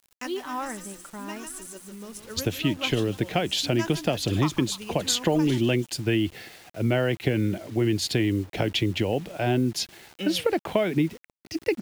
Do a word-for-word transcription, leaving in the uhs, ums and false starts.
We are, they cry. It's the future of the coach, Tony Gustafsson. He's been quite strongly linked to the American women's team coaching job. And I just read a quote, and he didn't think